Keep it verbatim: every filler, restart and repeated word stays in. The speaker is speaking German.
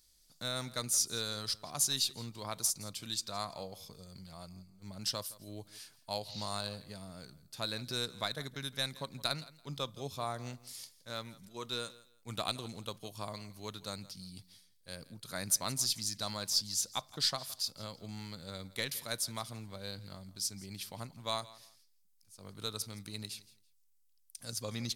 ähm, ganz äh, spaßig und du hattest natürlich da auch ähm, ja, eine Mannschaft, wo auch mal ja, Talente weitergebildet werden konnten. Dann unter Bruchhagen ähm, wurde, unter anderem unter Bruchhagen wurde dann die äh, U dreiundzwanzig, wie sie damals hieß, abgeschafft, äh, um äh, Geld frei zu machen, weil ja, ein bisschen wenig vorhanden war. Jetzt haben wir wieder das mit dem wenig. Es war wenig